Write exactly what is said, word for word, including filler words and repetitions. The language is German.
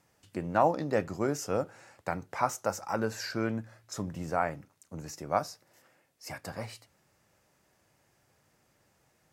genau in der Größe, dann passt das alles schön zum Design. Und wisst ihr was? Sie hatte recht.